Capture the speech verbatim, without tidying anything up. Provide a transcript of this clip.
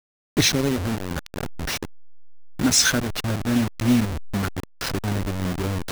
اشاره به همون مسخره کردن دین و شدن به میراث